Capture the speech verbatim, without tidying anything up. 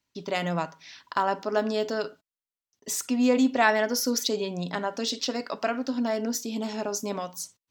trénovat. Ale podle mě je to skvělý právě na to soustředění a na to, že člověk opravdu toho najednou stihne hrozně moc.